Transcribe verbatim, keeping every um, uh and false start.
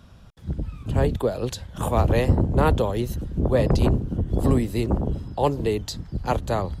Rhaid gweld chwarae nad oedd wedyn flwyddyn ond nid ardal.